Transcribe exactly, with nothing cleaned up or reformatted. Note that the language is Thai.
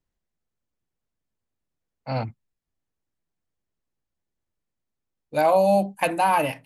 อ่าแล้วแพนด้าเนี่ย